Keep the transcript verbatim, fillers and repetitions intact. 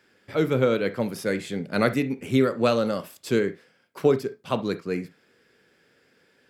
overheard a conversation and I didn't hear it well enough to quote it publicly.